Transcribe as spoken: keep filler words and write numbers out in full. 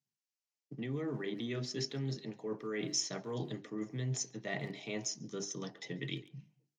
Newer radio systems incorporate several improvements that enhance the selectivity.